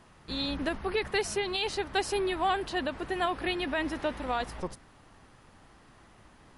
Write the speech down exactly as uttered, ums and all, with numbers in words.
I dopóki ktoś silniejszy w to się nie łączy, dopóty na Ukrainie będzie to trwać.